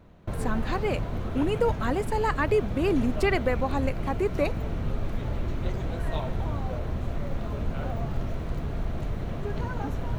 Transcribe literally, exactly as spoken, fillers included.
ᱥᱟᱸᱜᱷᱟᱨ ᱨᱮ ᱩᱱᱤ ᱫᱚ ᱟᱞᱮ ᱥᱟᱞᱟᱜ ᱟᱹᱰᱤ ᱵᱮᱼᱞᱤᱪᱟᱹᱲᱮ ᱵᱮᱵᱚᱦᱟᱨ ᱞᱮᱫ ᱠᱷᱟᱹᱛᱤᱨ ᱛᱮ